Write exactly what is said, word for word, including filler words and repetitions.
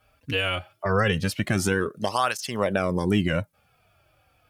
Yeah. Already, just because they're the hottest team right now in La Liga.